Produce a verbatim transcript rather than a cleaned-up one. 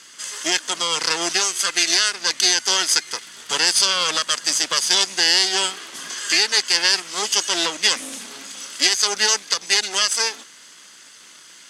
y es como reunión familiar de aquí de todo el sector. Por eso la participación de ellos tiene que ver mucho con la unión, y esa unión también lo hace